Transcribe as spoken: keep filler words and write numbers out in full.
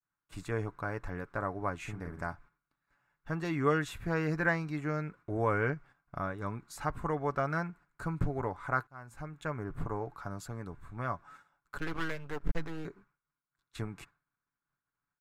기저효과에 달렸다라고 봐주시면 됩니다. 현재 유월 씨피아이 헤드라인 기준 오월 어, 사 퍼센트보다는 큰 폭으로 하락한 삼 점 일 퍼센트 가능성이 높으며 클리블랜드 페드 지금